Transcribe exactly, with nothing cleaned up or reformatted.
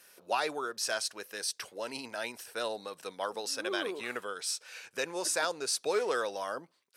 why we're obsessed with this twenty-ninth film of the Marvel Cinematic Ooh. Universe. Then we'll sound the spoiler alarm.